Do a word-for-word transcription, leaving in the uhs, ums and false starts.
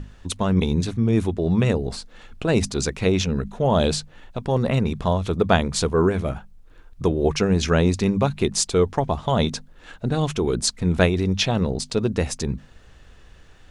by means of movable mills, placed as occasion requires, upon any part of the banks of a river. The water is raised in buckets to a proper height, and afterwards conveyed in channels to the destined.